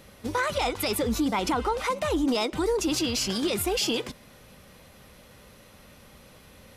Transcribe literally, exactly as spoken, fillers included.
八元再送一百兆光宽带一年，活动截止十一月三十。